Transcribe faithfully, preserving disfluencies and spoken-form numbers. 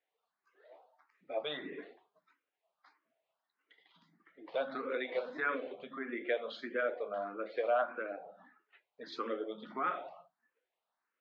Va bene. Intanto ringraziamo tutti quelli che hanno sfidato la, la serata e sono venuti qua.